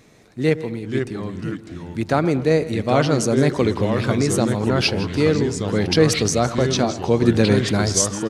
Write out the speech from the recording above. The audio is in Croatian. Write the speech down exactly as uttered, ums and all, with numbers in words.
Lijepo mi je biti ovdje. Vitamin D je važan za nekoliko mehanizama u našem tijelu koje često zahvaća kovid devetnaest.